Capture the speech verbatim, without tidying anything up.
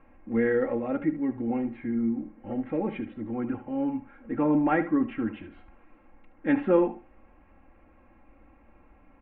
where a lot of people are going to home fellowships. They're going to home, they call them micro churches. And so